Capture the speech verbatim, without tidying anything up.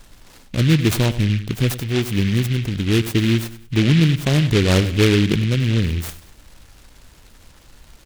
Amid the shopping, the festivals, the amusement of the great cities, the women find their lives varied in many ways.